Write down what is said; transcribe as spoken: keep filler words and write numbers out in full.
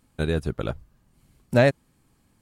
Är det typ eller? Nej.